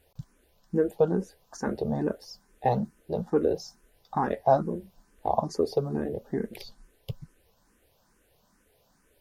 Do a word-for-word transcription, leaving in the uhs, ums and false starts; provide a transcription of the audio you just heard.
Nymphalis, xanthomelas, and Nymphalis I album are also similar in appearance.